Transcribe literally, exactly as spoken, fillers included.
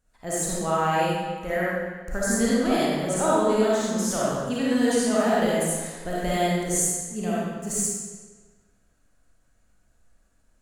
as to why their person didn't win. It was, oh, well, the election was stolen, even though there's no evidence. But then this, you know, this